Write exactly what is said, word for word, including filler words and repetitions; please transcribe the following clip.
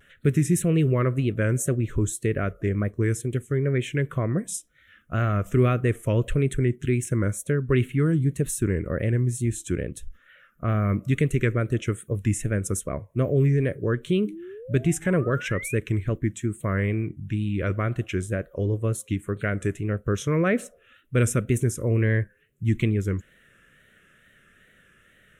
But this is only one of the events that we hosted at the Mike Leo Center for Innovation and Commerce uh, throughout the fall twenty twenty-three semester. But if you're a U T E P student or N M S U student, um, you can take advantage of, of these events as well. Not only the networking, but these kind of workshops that can help you to find the advantages that all of us give for granted in our personal lives. But as a business owner, you can use them.